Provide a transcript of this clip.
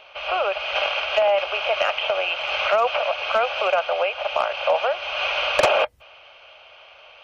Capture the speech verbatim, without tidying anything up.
food, then we can actually grow grow food on the way to Mars. Over.